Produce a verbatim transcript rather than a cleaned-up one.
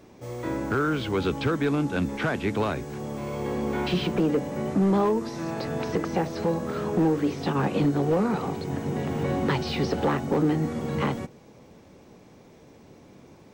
Hers was a turbulent and tragic life. She should be the most successful movie star in the world. But she was a black woman at